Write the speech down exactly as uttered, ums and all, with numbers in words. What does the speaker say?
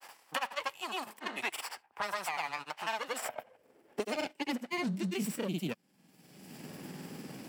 Detta är inte byggt på en sån här händelse. Det är inte i tiden.